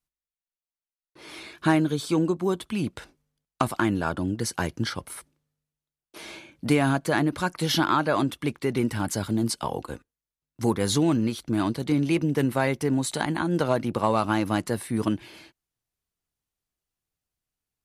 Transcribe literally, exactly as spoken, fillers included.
Heinrich Junggeburt blieb, auf Einladung des alten Schopf. Der hatte eine praktische Ader und blickte den Tatsachen ins Auge. Wo der Sohn nicht mehr unter den Lebenden weilte, musste ein anderer die Brauerei weiterführen.